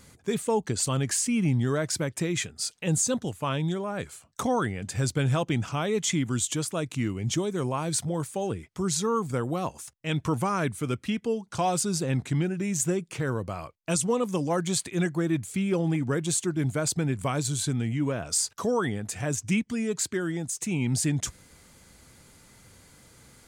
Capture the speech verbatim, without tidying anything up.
They focus on exceeding your expectations and simplifying your life. Corient has been helping high achievers just like you enjoy their lives more fully, preserve their wealth, and provide for the people, causes, and communities they care about. As one of the largest integrated fee-only registered investment advisors in the U S, Corient has deeply experienced teams in